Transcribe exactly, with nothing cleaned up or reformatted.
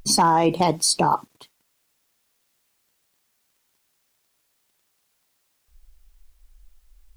side had stopped.